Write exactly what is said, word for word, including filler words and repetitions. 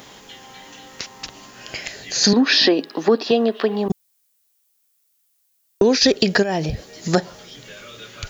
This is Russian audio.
Слушай, вот я не понимаю. Тоже играли в